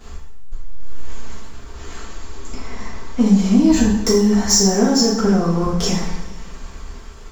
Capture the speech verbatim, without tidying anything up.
вижу ты зараза караоке